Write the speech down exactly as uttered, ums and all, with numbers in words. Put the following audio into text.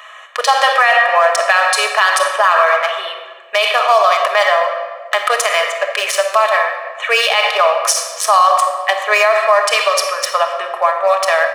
Put on the breadboard about two pounds of flour in a heap. Make a hollow in the middle, and put in it a piece of butter, three egg yolks, salt, and three or four tablespoons full of lukewarm water.